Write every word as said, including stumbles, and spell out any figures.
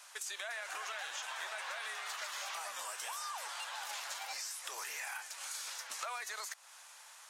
Себя и окружающих, и так далее, и так далее. Ай, молодец. История. Давайте расскажем.